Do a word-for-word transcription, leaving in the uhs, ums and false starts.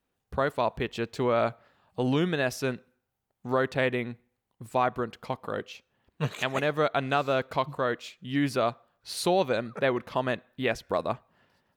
profile picture to a, a luminescent, rotating, vibrant cockroach. Okay. And whenever another cockroach user saw them, they would comment, "Yes, brother."